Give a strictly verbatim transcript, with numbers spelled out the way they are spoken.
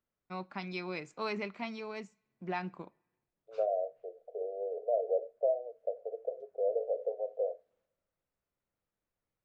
No, Kanye West. O es el Kanye West blanco. No, pues que, no, igual está, está cerca de todo, le falta un montón.